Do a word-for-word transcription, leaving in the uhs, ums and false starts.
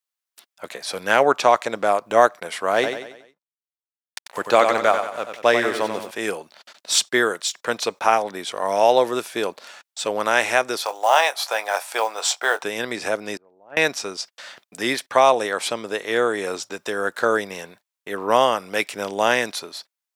Okay, so now we're talking about darkness, right? We're talking about uh, players on the field. Spirits, principalities are all over the field. So when I have this alliance thing, I feel in the spirit, the enemy's having these alliances. These probably are some of the areas that they're occurring in. Iran making alliances.